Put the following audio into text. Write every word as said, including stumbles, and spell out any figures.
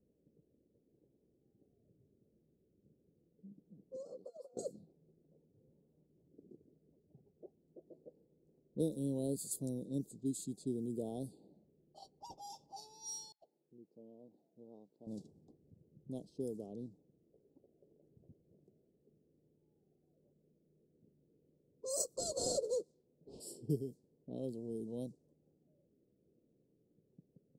But anyways, just want to introduce you to the new guy. New car. We're all kind of not sure about him. That was a weird one.